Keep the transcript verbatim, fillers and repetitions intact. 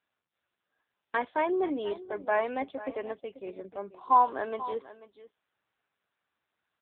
I find the need for biometric identification from palm images